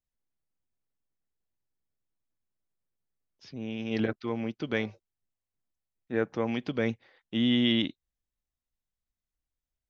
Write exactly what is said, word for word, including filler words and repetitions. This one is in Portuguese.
Sim, ele atua muito bem. Ele atua muito bem. E